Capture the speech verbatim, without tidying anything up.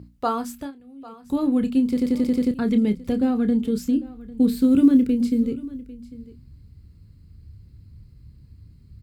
పాస్తాను ఎక్కువ ఉడికించి అది మెత్తగా అవడం చూసి ఉసూరుమనిపించింది.